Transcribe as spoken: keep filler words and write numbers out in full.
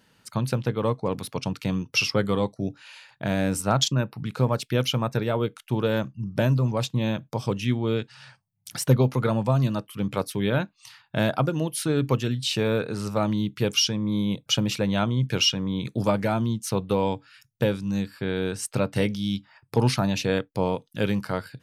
z końcem tego roku albo z początkiem przyszłego roku zacznę publikować pierwsze materiały, które będą właśnie pochodziły z tego oprogramowania, nad którym pracuję, aby móc podzielić się z wami pierwszymi przemyśleniami, pierwszymi uwagami co do pewnych strategii poruszania się po rynkach